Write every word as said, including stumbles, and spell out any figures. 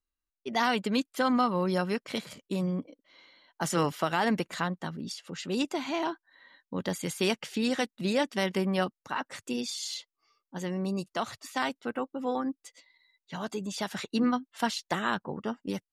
Genau, in der Midsommar, wo ja wirklich in, also vor allem bekannt auch ist von Schweden her, wo das ja sehr gefeiert wird, weil dann ja praktisch, also wenn meine Tochter sagt, die da oben wohnt, ja, dann ist einfach immer fast Tag, oder? Wie